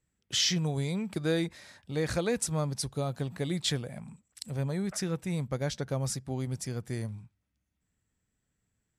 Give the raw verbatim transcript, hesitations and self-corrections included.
שינויים כדי להיחלץ מהמצוקה הכלכלית שלהם. והם היו יצירתיים, פגשת כמה סיפורים יצירתיים.